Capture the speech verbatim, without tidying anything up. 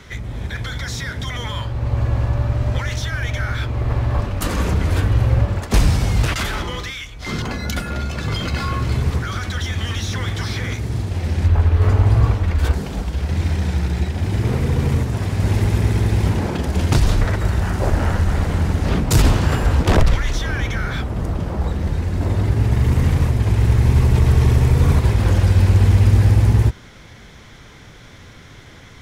Elle peut casser à tout moment. On les tient, les gars. Il a rebondi. Leur atelier de munitions est touché. On les tient, les gars.